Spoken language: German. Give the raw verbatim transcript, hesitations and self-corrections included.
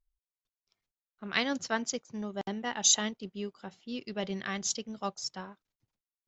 Am einundzwanzigsten November erscheint die Biographie über den einstigen Rockstar.